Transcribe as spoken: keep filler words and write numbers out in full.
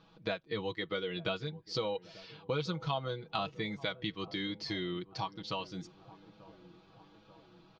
that it will get better and it doesn't. So what are some common uh, things that people do to talk themselves in?